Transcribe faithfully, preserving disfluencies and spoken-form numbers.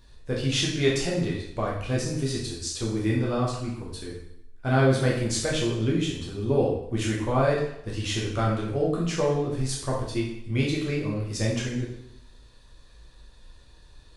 that he should be attended by pleasant visitors till within the last week or two, and I was making special allusion to the law, which required that he should abandon all control of his property immediately on his entering the